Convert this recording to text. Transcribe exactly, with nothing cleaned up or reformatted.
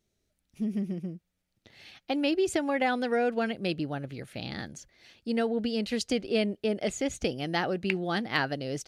And maybe somewhere down the road, one maybe one of your fans, you know, will be interested in in assisting, and that would be one avenue, is